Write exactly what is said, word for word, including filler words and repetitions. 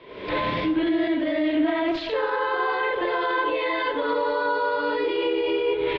by wyrwać świat dla niewoli.